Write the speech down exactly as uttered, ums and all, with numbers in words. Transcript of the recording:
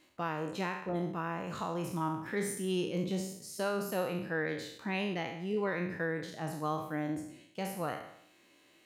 by Jacqueline, by Holly's mom, Christy, and just so, so encouraged, praying that you were encouraged as well, friends. Guess what?